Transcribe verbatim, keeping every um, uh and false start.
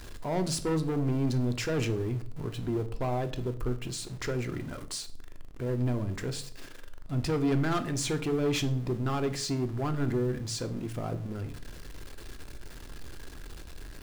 All disposable means in the Treasury were to be applied to the purchase of Treasury notes, bearing no interest, until the amount in circulation did not exceed one hundred seventy-five million dollars.